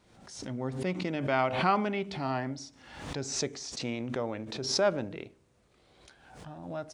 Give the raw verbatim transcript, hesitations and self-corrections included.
And we're thinking about how many times does sixteen go into seventy? Uh, let's